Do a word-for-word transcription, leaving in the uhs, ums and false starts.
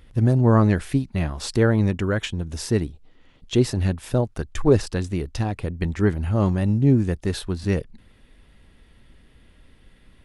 The men were on their feet now, staring in the direction of the city. Jason had felt the twist as the attack had been driven home and knew that this was it.